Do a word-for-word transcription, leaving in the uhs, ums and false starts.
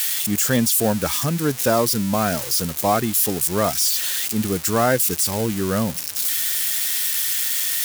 You transformed a hundred thousand miles and a body full of rust into a drive that's all your own.